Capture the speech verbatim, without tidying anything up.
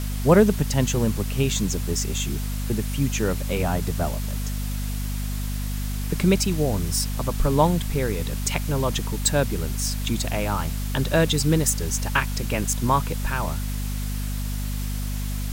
What are the potential implications of this issue for the future of A I development? The committee warns of a prolonged period of technological turbulence due to A I and urges ministers to act against market power